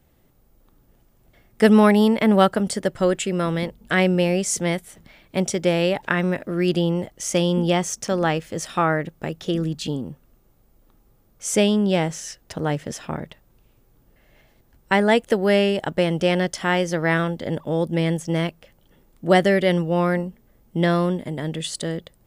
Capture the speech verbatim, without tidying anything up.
Good morning and welcome to the Poetry Moment. I'm Mary Smith, and today I'm reading Saying Yes to Life is Hard by Kaylee Jean. Saying yes to life is hard. I like the way a bandana ties around an old man's neck, weathered and worn, known and understood.